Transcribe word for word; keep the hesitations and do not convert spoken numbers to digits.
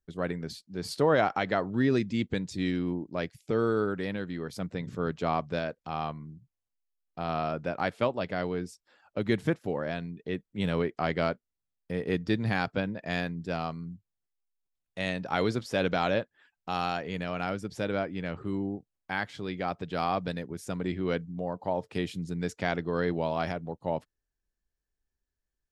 was writing this this story, I, I got really deep into like third interview or something for a job that um uh that I felt like I was a good fit for, and it you know it, I got it, it didn't happen, and um and I was upset about it, uh you know, and I was upset about you know who actually got the job, and it was somebody who had more qualifications in this category while I had more qualifications